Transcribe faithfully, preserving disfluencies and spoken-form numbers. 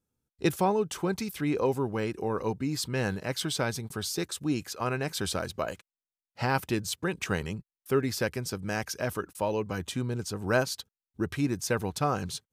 It followed twenty-three overweight or obese men exercising for six weeks on an exercise bike. Half did sprint training, thirty seconds of max effort followed by two minutes of rest, repeated several times,